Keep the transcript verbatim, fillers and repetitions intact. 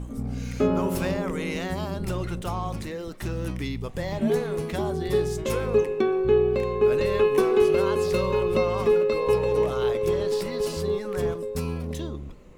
No fairy and no to talk till could be, but better cause it's true. And it was not so long ago, I guess you've seen them too.